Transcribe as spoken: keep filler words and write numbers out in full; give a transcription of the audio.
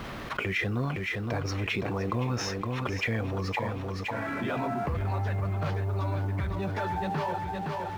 Включено, включено. Так звучит мой голос. Включаю музыку, музыку. Я могу промолчать, продолжать, но мой не скажет, нет дров, нет дров.